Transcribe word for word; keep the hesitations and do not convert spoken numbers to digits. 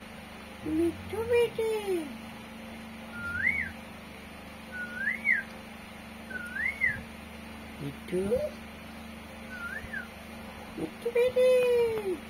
मिट्टू बेटे मिट्टू मिट्टू बेटे